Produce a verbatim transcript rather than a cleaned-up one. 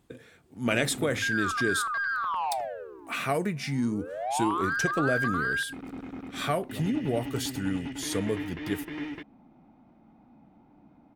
My next question is just, how did you, so it took eleven years. How, can you walk us through some of the different